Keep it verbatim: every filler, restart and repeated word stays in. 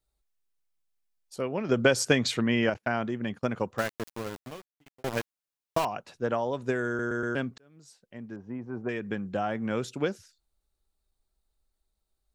So one of the best things for me I found even in clinical practice was most people had thought that all of their symptoms and diseases they had been diagnosed with